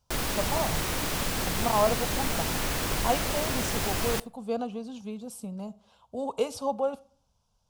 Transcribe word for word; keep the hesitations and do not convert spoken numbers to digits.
Só falar. Uma hora eu vou comprar. Aí tem esse robô, eu fico vendo às vezes os vídeos assim, né? O, esse robô